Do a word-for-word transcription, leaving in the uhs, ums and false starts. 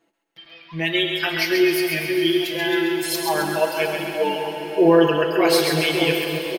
Many countries and regions are multilingual, or the requests are maybe